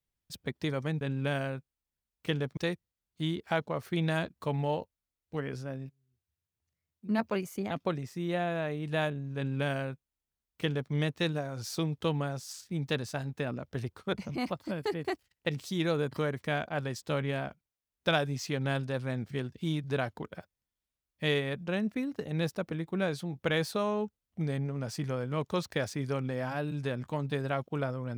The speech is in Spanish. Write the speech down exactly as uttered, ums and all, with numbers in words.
respectivamente la que le y Aquafina como pues el, una policía una policía y la, la, la que le mete el asunto más interesante a la película, el giro de tuerca a la historia tradicional de Renfield y Drácula. Eh, Renfield en esta película es un preso en un asilo de locos que ha sido leal del conde Drácula durante